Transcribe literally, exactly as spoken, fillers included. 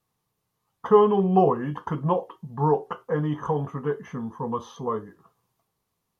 Colonel Lloyd could not brook any contradiction from a slave.